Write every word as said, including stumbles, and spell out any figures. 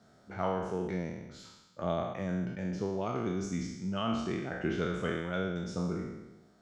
powerful gangs. Uh, and, and so a lot of it is these non-state actors that are fighting rather than somebody